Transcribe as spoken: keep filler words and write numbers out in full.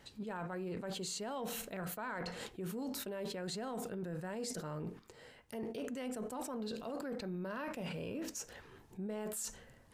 ja, waar je, wat je zelf ervaart. Je voelt vanuit jouzelf een bewijsdrang. En ik denk dat dat dan dus ook weer te maken heeft met